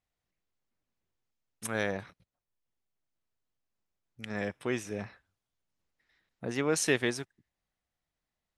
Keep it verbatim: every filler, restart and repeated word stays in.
É, é, pois é. Mas e você, fez o...